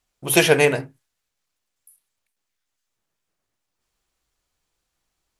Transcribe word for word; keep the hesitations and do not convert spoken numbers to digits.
بوزيشن هنا.